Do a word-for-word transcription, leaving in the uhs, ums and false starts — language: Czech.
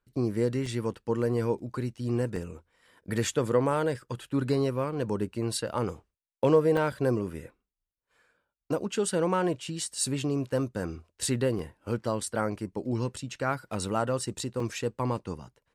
vědy život podle něho ukrytý nebyl, kdežto v románech od Turgeněva nebo Dickense ano. O novinách nemluvě. Naučil se romány číst svižným tempem, tři denně, hltal stránky po úhlopříčkách a zvládal si přitom vše pamatovat.